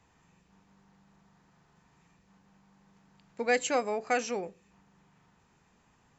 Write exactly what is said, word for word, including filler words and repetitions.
пугачева ухожу